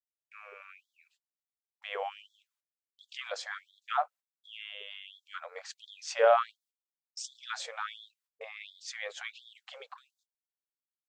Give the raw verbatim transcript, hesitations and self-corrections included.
Vivo aquí en la ciudad de Bogotá y bueno, mi experiencia es relacionada, eh, si bien soy ingeniero químico,